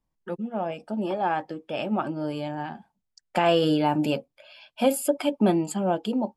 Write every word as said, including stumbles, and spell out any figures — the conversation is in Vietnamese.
Đúng rồi, có nghĩa là tuổi trẻ mọi người, à, cày làm việc hết sức hết mình xong rồi kiếm một